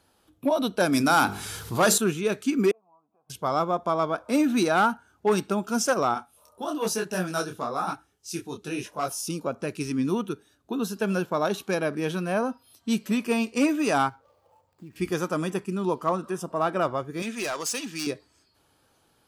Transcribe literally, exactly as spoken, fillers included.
Quando terminar, vai surgir aqui mesmo as palavras, a palavra enviar ou então cancelar. Quando você terminar de falar, se for três, quatro, cinco, até quinze minutos, quando você terminar de falar, espere abrir a janela e clica em enviar. E fica exatamente aqui no local onde tem essa palavra gravar, fica em enviar, você envia.